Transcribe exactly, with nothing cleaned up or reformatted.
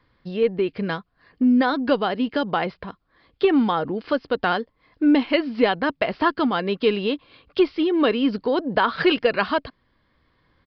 یہ دیکھنا ناگواری کا باعث تھا کہ معروف اسپتال محض زیادہ پیسہ کمانے کے لیے کسی مریض کو داخل کر رہا تھا۔